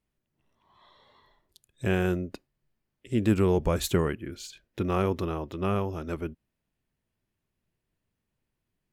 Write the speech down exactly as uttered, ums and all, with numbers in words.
And he did it all by steroid use. Denial, denial, denial. I never